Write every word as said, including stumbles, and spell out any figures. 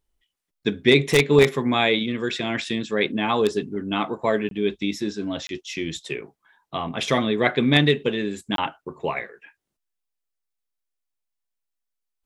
The big takeaway for my university honor students right now is that you're not required to do a thesis unless you choose to. Um, I strongly recommend it, but it is not required.